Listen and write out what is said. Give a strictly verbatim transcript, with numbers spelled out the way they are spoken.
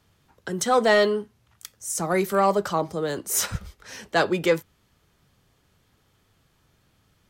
Until then, sorry for all the compliments that we give